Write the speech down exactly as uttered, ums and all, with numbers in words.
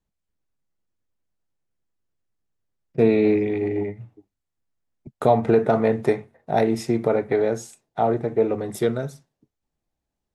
Eh, completamente. Ahí sí, para que veas, ahorita que lo mencionas.